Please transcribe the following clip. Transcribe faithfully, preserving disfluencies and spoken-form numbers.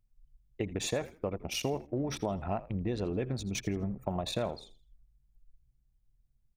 Ik besef dat ik in soad oerslang ha yn dizze libbensbeskriuwing fan mysels.